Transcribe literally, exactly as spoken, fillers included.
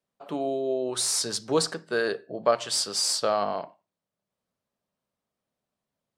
Когато се сблъскате обаче с а,